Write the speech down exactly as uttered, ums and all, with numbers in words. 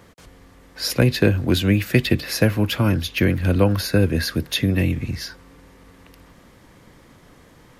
"Slater" was refitted several times during her long service with two navies.